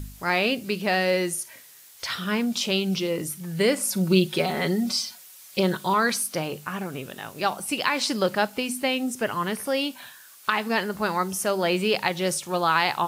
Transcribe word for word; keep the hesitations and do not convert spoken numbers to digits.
right? Because time changes this weekend in our state. I don't even know. Y'all, see, I should look up these things, but honestly, I've gotten to the point where I'm so lazy, I just rely